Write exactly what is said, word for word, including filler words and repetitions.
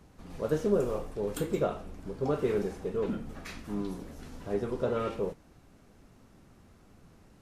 私も今こう咳がもう止まっているんですけど、うん、大丈夫かなと。